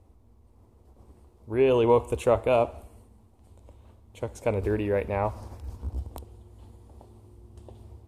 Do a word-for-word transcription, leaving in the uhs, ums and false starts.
Really woke the truck up. Truck's kind of dirty right now.